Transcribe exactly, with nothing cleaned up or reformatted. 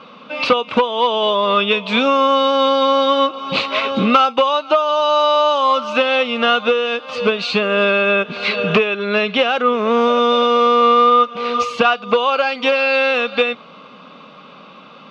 تو پای جون مبادا زینبت بشه دل نگرون صد بار اگه